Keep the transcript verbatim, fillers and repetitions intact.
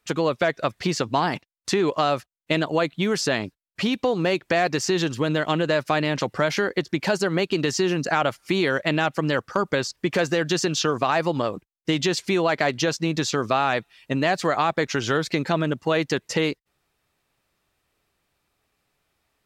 effect of peace of mind too, of, and like you were saying, people make bad decisions when they're under that financial pressure. It's because they're making decisions out of fear and not from their purpose, because they're just in survival mode. They just feel like I just need to survive. And that's where OPEX reserves can come into play to take